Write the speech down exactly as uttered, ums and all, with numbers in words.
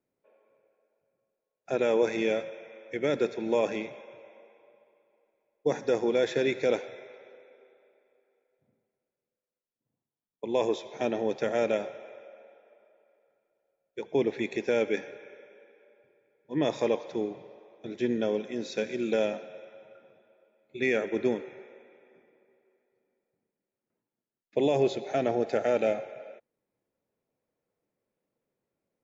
ألا وهي عبادة الله وحده لا شريك له. والله سبحانه وتعالى يقول في كتابه: وما خلقت الجن والإنس إلا ليعبدون. فالله سبحانه وتعالى